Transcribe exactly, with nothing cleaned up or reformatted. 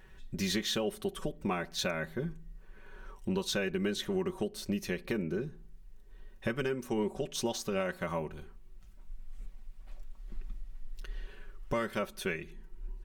die zichzelf tot God maakt zagen, omdat zij de mens geworden God niet herkenden, hebben hem voor een godslasteraar gehouden. Paragraaf twee.